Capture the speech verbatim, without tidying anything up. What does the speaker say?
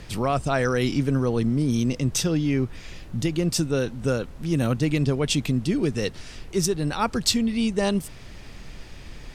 does Roth I R A even really mean until you dig into the, the, you know, dig into what you can do with it. Is it an opportunity then